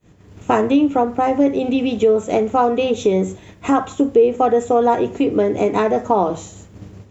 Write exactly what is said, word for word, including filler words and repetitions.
funding from private individuals and foundations helps to pay for the solar equipment and other costs